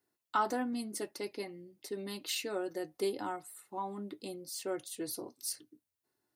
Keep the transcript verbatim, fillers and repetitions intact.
Other means are taken to make sure that they are found in search results.